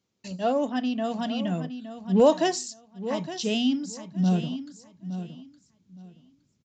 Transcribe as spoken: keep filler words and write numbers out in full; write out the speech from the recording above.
No, honey, no, honey, no. Raucous had James Murdoch.